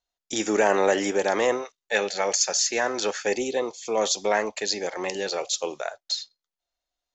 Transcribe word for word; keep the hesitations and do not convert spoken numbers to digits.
I durant l'alliberament, els alsacians oferiren flors blanques i vermelles als soldats.